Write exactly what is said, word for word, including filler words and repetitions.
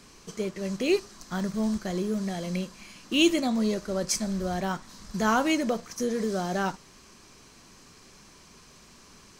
ఇటువంటి అనుభవం కలిగి ఉండాలని ఈ దినము యొక్క వచనం ద్వారా దావీదు భక్తుడి ద్వారా